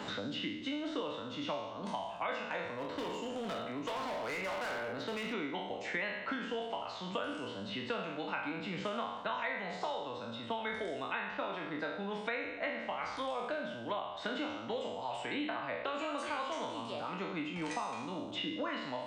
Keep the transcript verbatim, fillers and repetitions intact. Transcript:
神器，金色神器效果很好，而且还有很多特殊功能，比如装上火焰腰带，我们身边就有一个火圈，可以说法师专属神器，这样就不怕敌人近身了。然后还有一种扫帚神器，装备后我们按跳就可以在空中飞，哎，法师味更足了。神器很多种啊，随意搭配。当兄弟们看到这种东西，咱们就可以继续换我们的武器。为什么